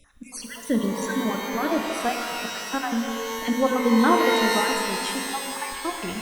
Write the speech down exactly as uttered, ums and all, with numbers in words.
This method is somewhat rather exciting at the time, and while the novelty rises, she's not quite happy.